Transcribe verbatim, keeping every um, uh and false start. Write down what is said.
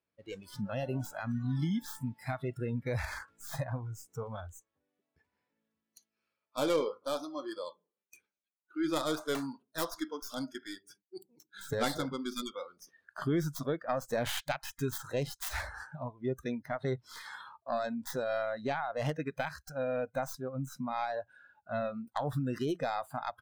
bei dem ich neuerdings am liebsten Kaffee trinke. Servus, Thomas. Hallo, da sind wir wieder. Grüße aus dem Erzgebirgsrandgebiet. Langsam kommt die Sonne bei uns. Grüße zurück aus der Stadt des Rechts. Auch wir trinken Kaffee. Und äh, ja, wer hätte gedacht, äh, dass wir uns mal ähm, auf eine Rega verabreden.